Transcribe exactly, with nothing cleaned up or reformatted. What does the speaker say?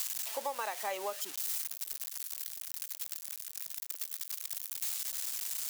como Maracaibo aquí.